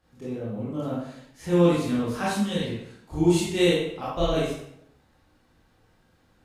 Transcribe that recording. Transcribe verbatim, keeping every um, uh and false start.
그때가 얼마나 세월이 지나고 사십 년이 그 시대에 아빠가